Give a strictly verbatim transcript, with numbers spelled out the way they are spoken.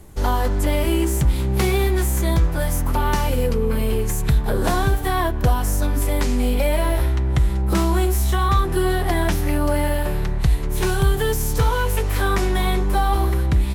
Our days in the simplest quiet ways, a love that blossoms in the air, growing stronger everywhere. Through the storms that come and go,